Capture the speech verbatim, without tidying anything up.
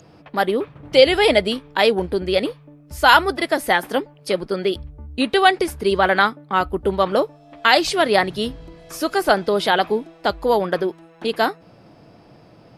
మరియు తెలివైనది అయి ఉంటుంది అని సాముద్రిక శాస్త్రం చెబుతుంది. ఇటువంటి స్త్రీ వలన ఆ కుటుంబంలో ఐశ్వర్యానికి, సుఖ సంతోషాలకు తక్కువ ఉండదు. ఇక